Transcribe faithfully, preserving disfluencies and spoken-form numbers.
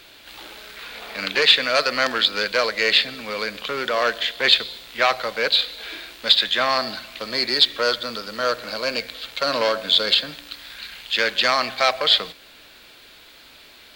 In addition, other members of the delegation will include Archbishop Yakovitz, Mister John Lamidis, President of the American Hellenic Fraternal Organization, Judge John Pappas of